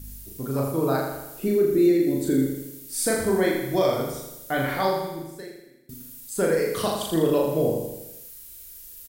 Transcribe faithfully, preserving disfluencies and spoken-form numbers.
because I feel like he would be able to separate words and how he would say things so that it cuts through a lot more.